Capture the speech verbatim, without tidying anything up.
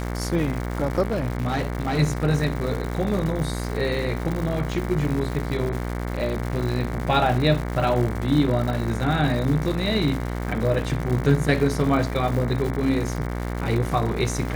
Sim, canta bem. Mas, mas por exemplo, como eu não, é, como não é o tipo de música que eu, é, por exemplo, pararia pra ouvir ou analisar, eu não tô nem aí. Agora, tipo, thirty Seconds to Mars, que é uma banda que eu conheço, aí eu falo, esse